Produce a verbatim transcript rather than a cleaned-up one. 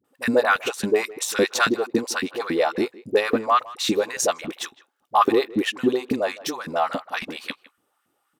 എന്ന രാക്ഷസന്റെ സ്വേച്ഛാധിപത്യം സഹിക്കവയ്യാതെ ദേവന്മാർ ശിവനെ സമീപിച്ചു. അവരെ വിഷ്ണുവിലേക്ക് നയിച്ചു എന്നാണ് ഐതിഹ്യം.